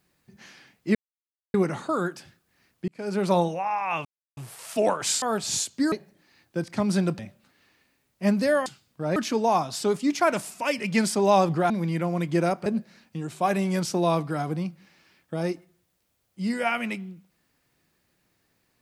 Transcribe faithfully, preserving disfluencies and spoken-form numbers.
It, it would hurt because there's a law of force, our spirit that comes into play. And there are right, spiritual laws. So if you try to fight against the law of gravity when you don't want to get up and, and you're fighting against the law of gravity, right, you're having to